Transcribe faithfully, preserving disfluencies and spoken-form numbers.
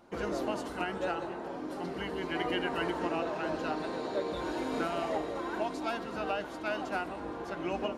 Region's first crime channel, completely dedicated twenty-four hour crime channel. The Fox Life is a lifestyle channel. It's a global